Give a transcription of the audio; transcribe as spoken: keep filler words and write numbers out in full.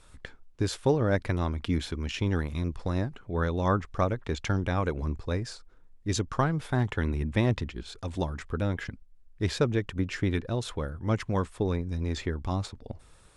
This fuller economic use of machinery and plant, where a large product is turned out at one place, is a prime factor in the advantages of large production, a subject to be treated elsewhere much more fully than is here possible.